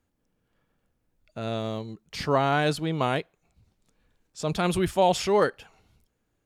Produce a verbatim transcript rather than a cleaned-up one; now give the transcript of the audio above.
Um, try as we might, sometimes we fall short.